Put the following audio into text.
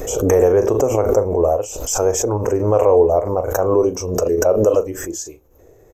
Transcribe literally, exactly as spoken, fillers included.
gairebé totes rectangulars, segueixen un ritme regular marcant l'horitzontalitat de l'edifici.